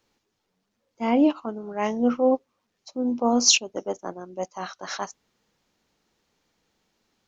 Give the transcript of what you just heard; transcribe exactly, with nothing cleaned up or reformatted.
دریا خانم رنگ رو تون باز شده بزنم به تخت خس